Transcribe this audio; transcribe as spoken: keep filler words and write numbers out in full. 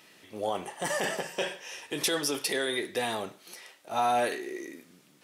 one in terms of tearing it down. Uh,